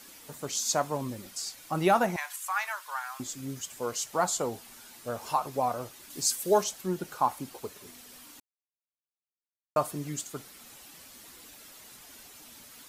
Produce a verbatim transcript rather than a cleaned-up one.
for several minutes. On the other hand, finer grounds used for espresso or hot water is forced through the coffee quickly. Often used for